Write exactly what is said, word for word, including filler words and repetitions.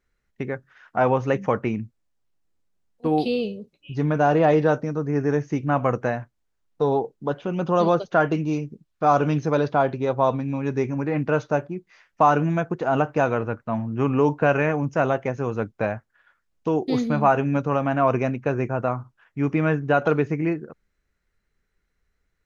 ठीक है। I was like fourteen. तो ओके। जिम्मेदारी आई जाती है तो धीरे धीरे सीखना पड़ता है। तो बचपन में थोड़ा बहुत बिल्कुल। स्टार्टिंग की, फार्मिंग से पहले स्टार्ट किया। फार्मिंग में मुझे देखे मुझे इंटरेस्ट था कि फार्मिंग में कुछ अलग क्या कर सकता हूँ, जो लोग कर रहे हैं उनसे अलग कैसे हो सकता है। तो हम्म उसमें हम्म। फार्मिंग में थोड़ा मैंने ऑर्गेनिक का देखा था। यूपी में ज्यादातर बेसिकली